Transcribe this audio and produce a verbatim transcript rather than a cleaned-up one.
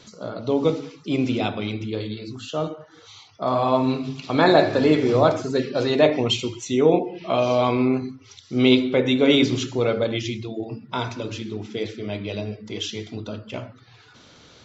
dolgot, Indiába indiai Jézussal. A mellette lévő arc az egy, az egy rekonstrukció, mégpedig a Jézus korabeli zsidó, átlag zsidó férfi megjelenítését mutatja.